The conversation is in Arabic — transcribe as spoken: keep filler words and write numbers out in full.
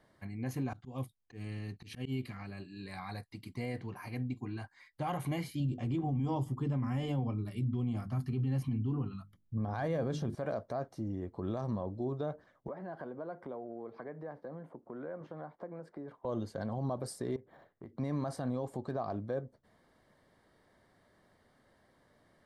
يعني الناس اللي هتقف ت- تشيك على ال- على التيكيتات والحاجات دي كلها. تعرف ناس يجي اجيبهم يقفوا كده معايا، ولا ايه الدنيا؟ هتعرف تجيب لي ناس من دول ولا لا؟ معايا يا باشا، الفرقة بتاعتي كلها موجودة. واحنا خلي بالك، لو الحاجات دي هتتعمل في الكلية مش هنحتاج ناس كتير خالص، يعني هما بس ايه، اتنين مثلا يقفوا كده على الباب.